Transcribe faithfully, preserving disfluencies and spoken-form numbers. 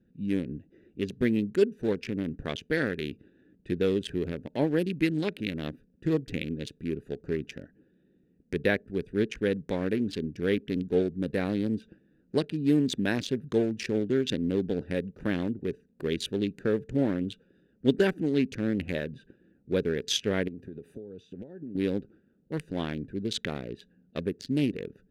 Yun is bringing good fortune and prosperity to those who have already been lucky enough to obtain this beautiful creature. Bedecked with rich red bardings and draped in gold medallions, Lucky Yun's massive gold shoulders and noble head crowned with gracefully curved horns will definitely turn heads, whether it's striding through the forests of Ardenweald or flying through the skies of its native